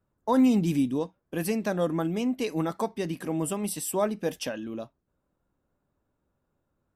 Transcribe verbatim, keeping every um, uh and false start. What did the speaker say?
Ogni individuo presenta normalmente una coppia di cromosomi sessuali per cellula.